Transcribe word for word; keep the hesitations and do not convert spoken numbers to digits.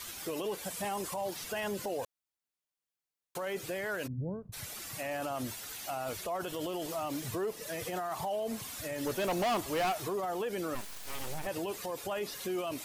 to a little town called Stanthorpe. Prayed there and worked, and um, uh, started a little um, group in our home. And within a month, we outgrew our living room. I had to look for a place to um,